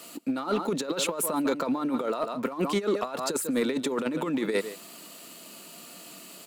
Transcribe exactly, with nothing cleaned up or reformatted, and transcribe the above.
ನಾಲ್ಕು ಜಲಶ್ವಾಸಾಂಗ ಕಮಾನುಗಳ bronchial arches ಮೇಲೆ ಜೋಡಣೆಗೊಂಡಿವೆ.